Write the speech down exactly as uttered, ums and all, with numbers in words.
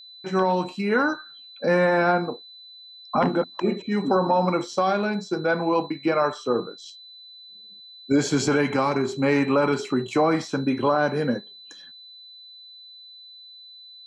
schedule here, and I'm going to mute you for a moment of silence, and then we'll begin our service. This is the day God has made. Let us rejoice and be glad in it.